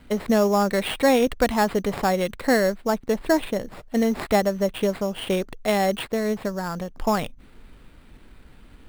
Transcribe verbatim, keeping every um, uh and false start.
is no longer straight but has a decided curve like the thrush's, and instead of the chisel-shaped edge there is a rounded point.